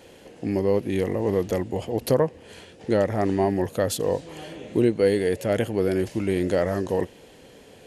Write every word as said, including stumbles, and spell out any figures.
ummadood iyo labada dalba wax u taro gaar ahaan maamulkaas oo waliba ayaga ay taariikh badan ay ku leeyihiin gaar ahaan gobolka